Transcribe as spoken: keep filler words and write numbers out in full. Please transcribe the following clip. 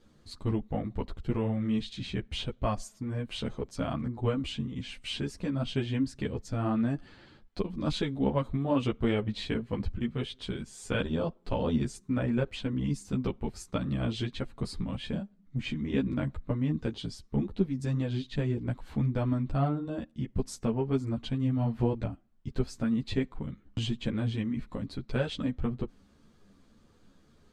skorupą, pod którą mieści się przepastny wszechocean, głębszy niż wszystkie nasze ziemskie oceany, to w naszych głowach może pojawić się wątpliwość, czy serio to jest najlepsze miejsce do powstania życia w kosmosie? Musimy jednak pamiętać, że z punktu widzenia życia jednak fundamentalne i podstawowe znaczenie ma woda i to w stanie ciekłym. Życie na Ziemi w końcu też najprawdopodobniej